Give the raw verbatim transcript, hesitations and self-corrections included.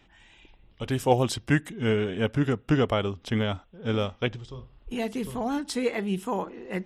Og det er i forhold til byg, øh, ja, bygge, byggearbejdet, tænker jeg, eller rigtigt forstået? Ja, det er i forhold til, at vi får, at